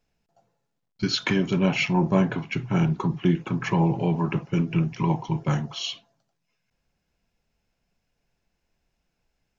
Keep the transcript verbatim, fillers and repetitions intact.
This gave the National Bank of Japan complete control over dependent local banks.